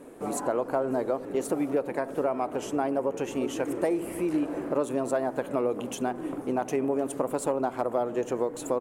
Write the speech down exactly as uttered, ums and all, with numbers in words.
lokalnego. Jest to biblioteka, która ma też najnowocześniejsze w tej chwili rozwiązania technologiczne. Inaczej mówiąc, profesor na Harvardzie czy w Oxfordzie